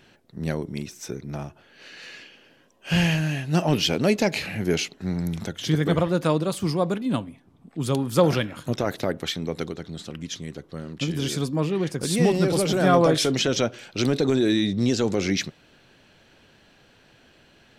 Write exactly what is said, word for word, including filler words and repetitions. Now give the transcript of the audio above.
miały miejsce na, na Odrze. No i tak, wiesz... Tak, Czyli tak, tak naprawdę ta Odra służyła Berlinowi. W założeniach. No tak, tak, właśnie do tego tak nostalgicznie i tak powiem ci. No widzę, że się rozmarzyłeś, tak smutny, nie, nie posmutniałeś. Tak, myślę, że, że my tego nie zauważyliśmy.